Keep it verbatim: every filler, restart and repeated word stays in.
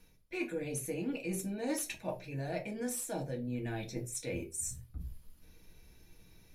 Pig racing is most popular in the southern United States.